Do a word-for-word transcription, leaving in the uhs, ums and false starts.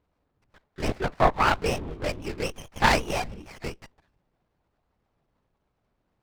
Please look for Marvin when you reach Cheyenne Street.